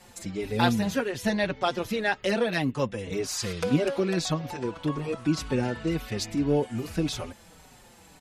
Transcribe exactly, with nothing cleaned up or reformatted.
Ascensores Cener patrocina Herrera en COPE. Es eh, miércoles once de octubre, víspera de festivo, luce el sol.